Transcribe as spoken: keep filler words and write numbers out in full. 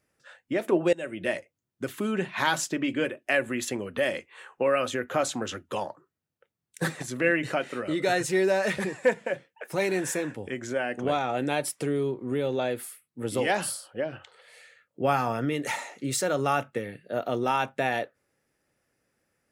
You have to win every day. The food has to be good every single day, or else your customers are gone. It's very cutthroat. You guys hear that? Plain and simple. Exactly. Wow. And that's through real life results. Yeah. Yeah. Wow. I mean, you said a lot there, a, a lot that